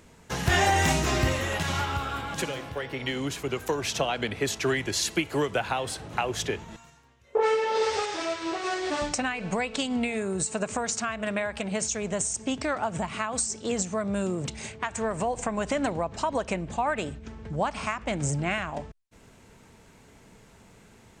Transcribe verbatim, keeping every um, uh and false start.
Tonight, breaking news: for the first time in history, the Speaker of the House ousted. Tonight, breaking news: for the first time in American history, the Speaker of the House is removed after a revolt from within the Republican Party. What happens now?